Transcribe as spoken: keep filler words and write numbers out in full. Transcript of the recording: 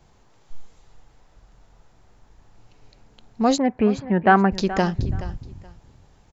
можно песню дама кита